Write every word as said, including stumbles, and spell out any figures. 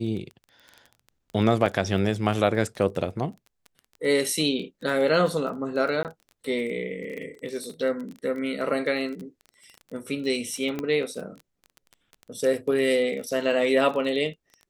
unas vacaciones más largas que otras, ¿no? Eh, sí, las de verano son las más largas, que es eso, term- termi- arrancan en, en fin de diciembre, o sea, o sea, después de, o sea, en la Navidad, ponele,